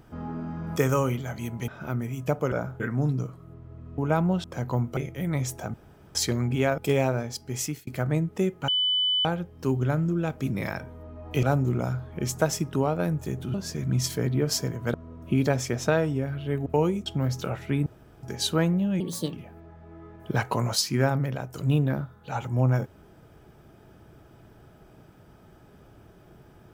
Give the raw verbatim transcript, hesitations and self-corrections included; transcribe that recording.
Te doy la bienvenida a Medita por el Mundo. Ulamos te acompañe en esta meditación guiada creada específicamente para tu glándula pineal. La glándula está situada entre tus hemisferios cerebrales y gracias a ella regula nuestros ritmos de sueño y vigilia. La conocida melatonina, la hormona de